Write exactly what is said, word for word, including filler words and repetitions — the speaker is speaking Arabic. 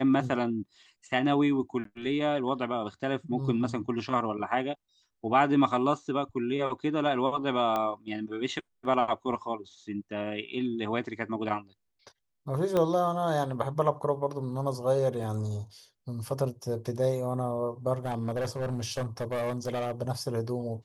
مثلا ثانوي وكليه الوضع بقى بيختلف، ممكن مثلا كل شهر ولا حاجه. وبعد ما خلصت بقى كليه وكده لا الوضع بقى يعني ما بقيش بلعب كوره خالص. انت ايه الهوايات اللي كانت موجوده عندك؟ ما فيش والله، انا يعني بحب العب كوره برضو من وانا صغير يعني. من فتره ابتدائي وانا برجع من المدرسه برمي الشنطه بقى وانزل العب بنفس الهدوم